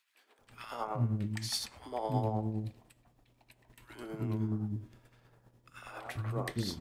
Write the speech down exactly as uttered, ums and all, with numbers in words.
um, small room uh, drops